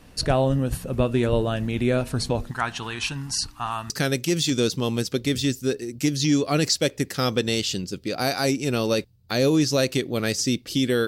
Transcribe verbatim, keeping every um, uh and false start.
Scallon with Above the Yellow Line Media. First of all, congratulations. Um, kind of gives you those moments, but gives you the gives you unexpected combinations of people. I, I, you know, like I always like it when I see Peter